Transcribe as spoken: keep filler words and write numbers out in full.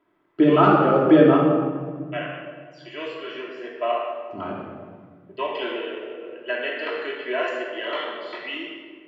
P M A, la période P M A. Ouais. C'est chose que je ne faisais pas. Ouais. Donc, le, la méthode que tu as, c'est bien. On suit.